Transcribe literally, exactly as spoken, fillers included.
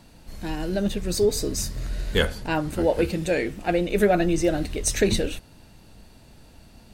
uh, limited resources yes. um, for okay. what we can do. I mean, everyone in New Zealand gets treated